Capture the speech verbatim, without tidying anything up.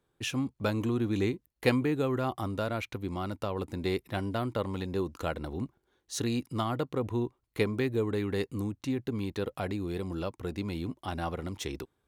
ശേഷം ബെംഗളൂരുവിലെ കെംപെഗൗഡ അന്താരാഷ്ട്ര വിമാനത്താവളത്തിന്റെ രണ്ടാം ടെർമിനലിന്റെ ഉദ്ഘാടനവും ശ്രീ നാഡപ്രഭു കെംപെഗൗഡയുടെ നൂറ്റിയെട്ട് മീറ്റർ അടി ഉയരമുള്ള പ്രതിമയും അനാവരണം ചെയ്തു.